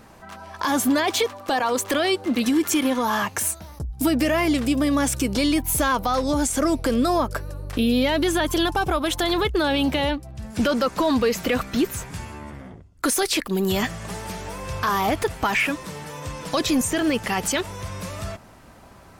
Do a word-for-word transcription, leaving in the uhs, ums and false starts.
А значит, пора устроить бьюти-релакс. Выбирай любимые маски для лица, волос, рук и ног. И обязательно попробуй что-нибудь новенькое. Додо-комбо из трех пиц. Кусочек мне. А этот Паше. Очень сырный Кате.